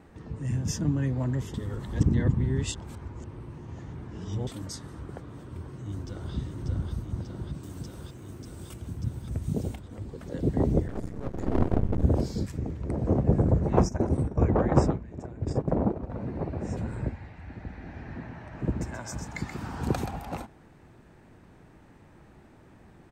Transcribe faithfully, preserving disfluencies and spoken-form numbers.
They have so many wonderful interviews. Holtons. And, uh, and, uh, and, uh, and, uh, and, uh, and, uh, I'll put that right here if you look. I've used that library so many times. It's uh, fantastic.